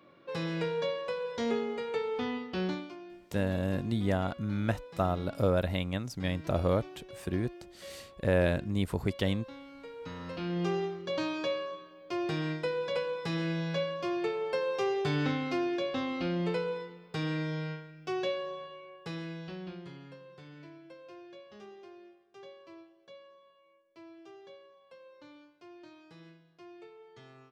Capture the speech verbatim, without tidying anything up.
Eh, nya metal-örhängen som jag inte har hört förut. Eh, ni får skicka in